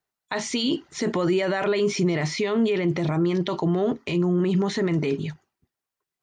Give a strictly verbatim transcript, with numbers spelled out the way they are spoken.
Así, se podía dar la incineración y el enterramiento común en un mismo cementerio.